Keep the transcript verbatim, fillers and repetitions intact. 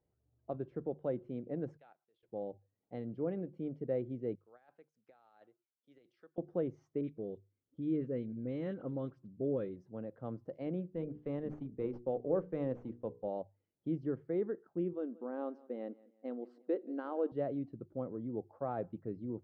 of the triple play team in the Scott Fish Bowl. And joining the team today, he's a graphics god. He's a triple play staple. He is a man amongst boys when it comes to anything fantasy baseball or fantasy football. He's your favorite Cleveland Browns fan and will spit knowledge at you to the point where you will cry because you will